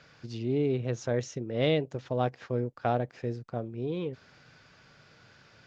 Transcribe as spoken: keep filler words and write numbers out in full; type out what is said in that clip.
pedir ressarcimento, falar que foi o cara que fez o caminho.